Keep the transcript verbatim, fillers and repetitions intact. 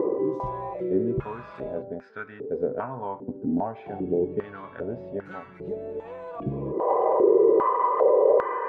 Daily Forestry has been studied as an analog of the Martian volcano Elysium.